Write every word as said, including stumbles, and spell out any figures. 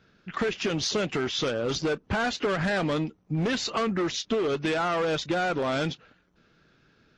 Christian Center says that Pastor Hammond misunderstood the I R S guidelines